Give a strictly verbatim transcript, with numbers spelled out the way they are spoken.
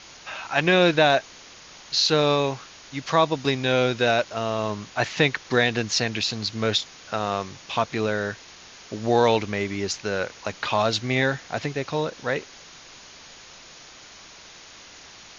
I know that, so you probably know that um, I think Brandon Sanderson's most um, popular world maybe is the like Cosmere, I think they call it, right?